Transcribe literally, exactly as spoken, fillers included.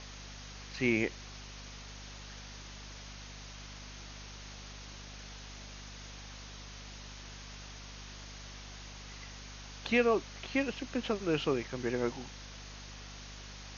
Sí, quiero, quiero, estoy pensando eso de cambiar en algo